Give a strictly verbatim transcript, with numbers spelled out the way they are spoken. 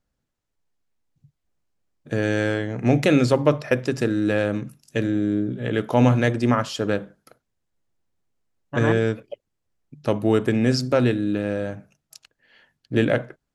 آه، ممكن نظبط حتة ال ال الإقامة هناك دي مع الشباب. تمام. آه، طب وبالنسبة لل للأكل،